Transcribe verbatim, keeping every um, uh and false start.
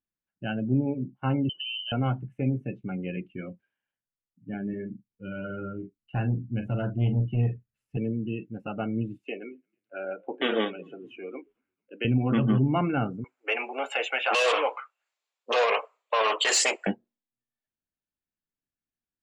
Yani bunun hangisi artık senin seçmen gerekiyor. Yani e, kendi, mesela diyelim ki senin bir, mesela ben müzisyenim, e, popüler olmaya çalışıyorum. E, benim orada Hı-hı. bulunmam lazım. Benim bunu seçme şansım yok. Doğru, doğru, kesinlikle.